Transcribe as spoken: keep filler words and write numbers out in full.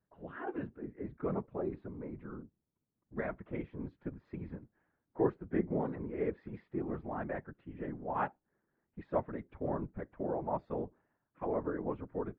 a lot of it is going to play some major ramifications to the season. Of course, the big one in the A F C, Steelers linebacker T J Watt. He suffered a torn pectoral muscle. However, it was reported